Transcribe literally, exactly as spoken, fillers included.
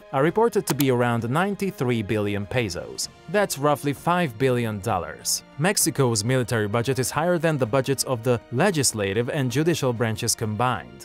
are reported to be around ninety-three billion pesos. That's roughly five billion dollars. Mexico's military budget is higher than the budgets of the legislative and judicial branches combined.